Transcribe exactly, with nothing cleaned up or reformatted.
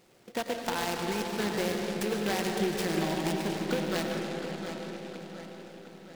Step five, read for a bit, do a gratitude journal, and put good record.